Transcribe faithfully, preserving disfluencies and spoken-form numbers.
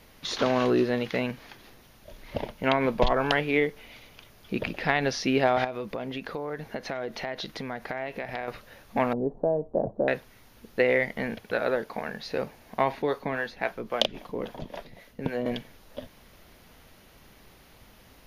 Just don't want to lose anything. And on the bottom right here, you can kind of see how I have a bungee cord. That's how I attach it to my kayak. I have one on this side, that side, there, and the other corner. So all four corners have a bungee cord. And then